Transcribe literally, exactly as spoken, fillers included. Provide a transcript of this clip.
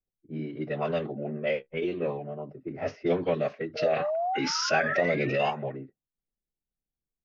y, y te mandan como un mail o una notificación con la fecha exacta en la que te vas a morir.